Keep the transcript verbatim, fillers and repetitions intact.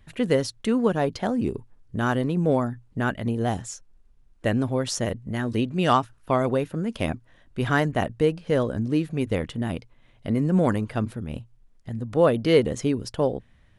After this, do what I tell you, not any more, not any less." Then the horse said, "Now lead me off, far away from the camp, behind that big hill, and leave me there tonight, and in the morning come for me." And the boy did as he was told.